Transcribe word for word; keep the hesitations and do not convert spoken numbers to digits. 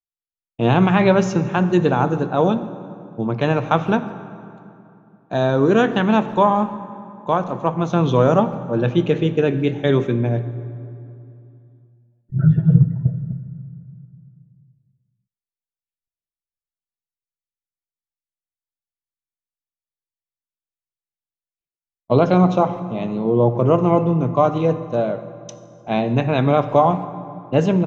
يعني اهم حاجه بس نحدد العدد الاول ومكان الحفله. آه وايه رايك نعملها في قاعه قاعه افراح مثلا صغيره، ولا في كافيه كده كبير حلو في دماغك؟ والله كلامك صح يعني. ولو قررنا برضه ان القاعه ديت آه، ان احنا نعملها في قاعه، لازم